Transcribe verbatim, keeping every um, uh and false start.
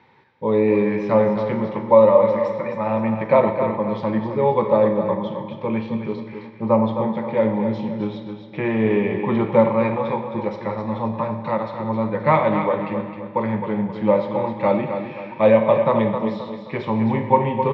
Pues sabemos que nuestro cuadrado es extremadamente caro, pero cuando salimos de Bogotá y nos vamos un poquito lejitos, nos damos cuenta que hay municipios que, cuyos terrenos o cuyas casas no son tan caras como las de acá, al igual que, por ejemplo, en ciudades como en Cali, hay apartamentos que son muy bonitos